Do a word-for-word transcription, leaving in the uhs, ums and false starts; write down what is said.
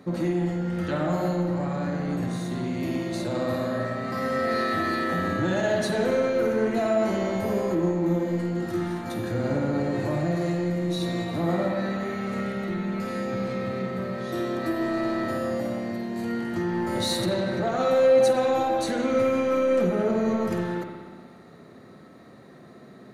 Looking down by the seaside, I met a young woman, took her by surprise. I stepped right up to